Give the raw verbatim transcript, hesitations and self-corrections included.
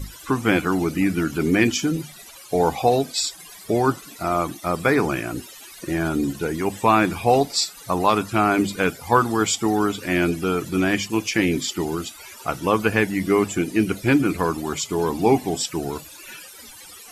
preventer with either Dimension or Holtz or uh, uh, Balan. And uh, you'll find Holtz a lot of times at hardware stores and the, the national chain stores. I'd love to have you go to an independent hardware store, a local store.